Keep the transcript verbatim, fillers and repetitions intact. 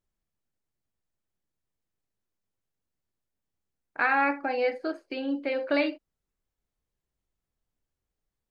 Ah, conheço sim, tem o Cleitinho.